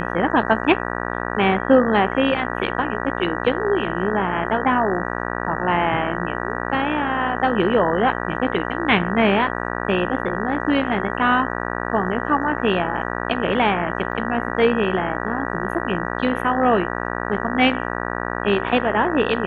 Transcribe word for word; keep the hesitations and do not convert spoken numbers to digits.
sẽ rất là cân nhắc. Mà thường là khi anh sẽ có những cái triệu chứng ví dụ như là đau đầu hoặc là những cái đau dữ dội đó, những cái triệu chứng nặng này á, thì bác sĩ mới khuyên là nên co. Còn nếu không á, thì à, em nghĩ là chụp em rờ i xê tê thì là nó sẽ xét nghiệm chưa sâu rồi, mình không nên. Thì thay vào đó thì em nghĩ